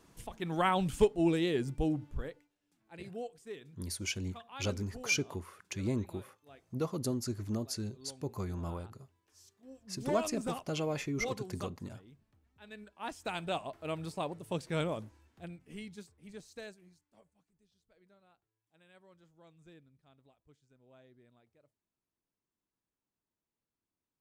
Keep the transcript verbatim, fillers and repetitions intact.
fucking round football he is, bald prick. Nie słyszeli żadnych krzyków czy jęków dochodzących w nocy z pokoju małego. Sytuacja powtarzała się już od tygodnia.